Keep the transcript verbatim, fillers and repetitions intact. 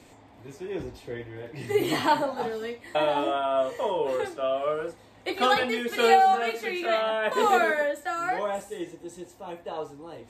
This video is a train wreck. Yeah, literally. Uh, four stars. If you like this video, make sure you get four stars. More essays if this hits five thousand likes.